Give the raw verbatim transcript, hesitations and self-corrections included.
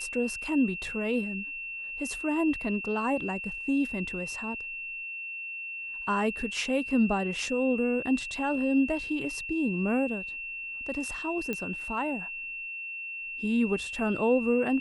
mistress can betray him, his friend can glide like a thief into his hut. I could shake him by the shoulder and tell him that he is being murdered, that his house is on fire. He would turn over and